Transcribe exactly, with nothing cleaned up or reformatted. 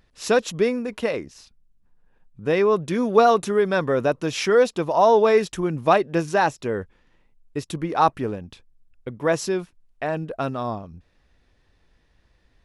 Such being the case, they will do well to remember that the surest of all ways to invite disaster is to be opulent, aggressive, and unarmed.